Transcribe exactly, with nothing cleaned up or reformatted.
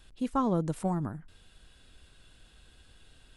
He followed the former.